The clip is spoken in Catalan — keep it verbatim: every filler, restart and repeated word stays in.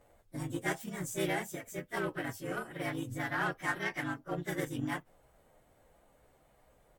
L'entitat financera, si accepta l'operació, realitzarà el càrrec en el compte designat